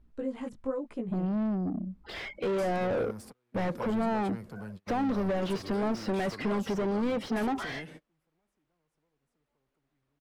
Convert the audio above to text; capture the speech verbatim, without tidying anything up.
But it has broken him. Mmh. Et euh, bah, comment tendre vers justement ce masculin plus animé, et finalement